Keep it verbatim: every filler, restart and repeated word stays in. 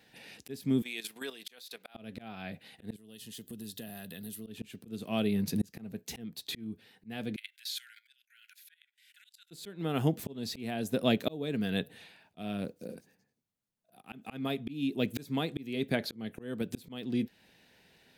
This movie is really just about a guy and his relationship with his dad and his relationship with his audience and his kind of attempt to navigate this sort of middle ground of fame. And also the certain amount of hopefulness he has that, like, oh, wait a minute, uh, uh, I, I might be, like, this might be the apex of my career, but this might lead...